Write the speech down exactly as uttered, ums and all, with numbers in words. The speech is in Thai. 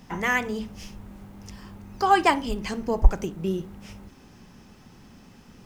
หน้านี้ก็ยังเห็นทำตัวปกติดี